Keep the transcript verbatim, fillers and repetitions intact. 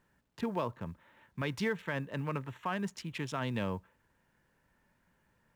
to welcome my dear friend and one of the finest teachers I know,